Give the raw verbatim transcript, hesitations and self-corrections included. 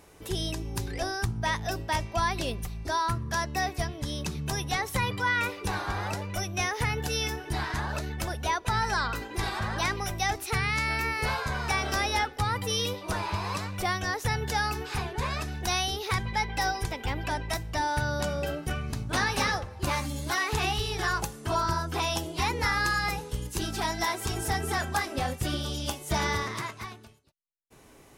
天 ướp ba ướp ba果園，個個都鍾意。沒有西瓜， no. 沒有香蕉， no. 沒有菠蘿， no. 也沒有橙， no. 但我有果子， Where? 在我心中，係咩？你吃不到，但感覺得到。我有仁愛喜樂和平忍耐，慈祥良善信實溫柔自在。